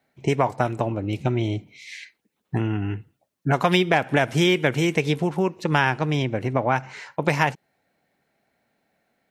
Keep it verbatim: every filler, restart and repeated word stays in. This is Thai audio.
ที่บอกตามตรงแบบนี้ก็มีอืมแล้วก็มีแบบแบบที่แบบที่ตะกี้พูดพูดจะมาก็มีแบบที่บอกว่าเอาไปหา